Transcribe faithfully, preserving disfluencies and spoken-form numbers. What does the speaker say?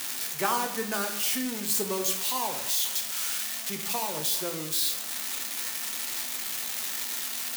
God did not choose the most polished. He polished those